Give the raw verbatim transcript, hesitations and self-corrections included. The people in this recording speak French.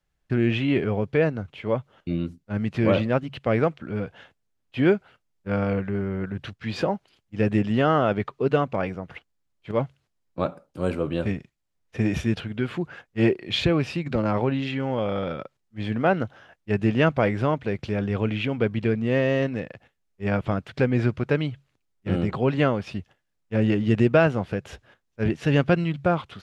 mythologie européenne, tu vois. Hmm. La mythologie Ouais. nordique, par exemple, euh, Dieu, euh, le, le Tout-Puissant, il a des liens avec Odin, par exemple. Tu vois? Ouais. Ouais, je vois bien. C'est c'est- c'est des trucs de fou. Et je sais aussi que dans la religion euh, musulmane, il y a des liens, par exemple, avec les, les religions babyloniennes et euh, enfin toute la Mésopotamie. Il y a des Hmm. gros liens aussi. Il y a, il y a- il y a des bases, en fait. Ça, vi- ça vient pas de nulle part, tout